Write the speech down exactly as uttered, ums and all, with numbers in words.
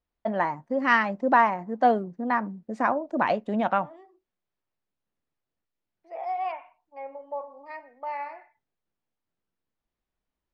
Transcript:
Nên là thứ hai, thứ ba, thứ tư, thứ năm, thứ sáu, thứ bảy, chủ nhật không? Ừ. Dễ, ngày mùng một, mùng hai, mùng ba.